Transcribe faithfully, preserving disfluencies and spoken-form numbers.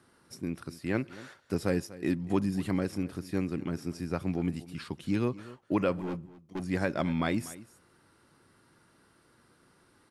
interessieren. Das heißt, wo die sich am meisten interessieren, sind meistens die Sachen, womit ich die schockiere oder wo, wo sie halt am meisten